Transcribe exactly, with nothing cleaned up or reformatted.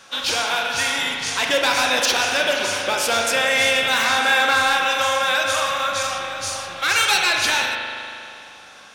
اگه بغلت کرده بگو وسط این همه